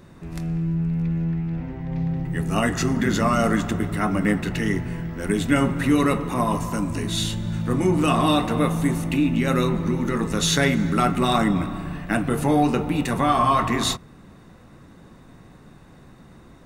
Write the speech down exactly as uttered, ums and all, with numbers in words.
If thy true desire is to become an entity, there is no purer path than this. Remove the heart of a fifteen-year-old ruler of the same bloodline, and before the beat of our heart is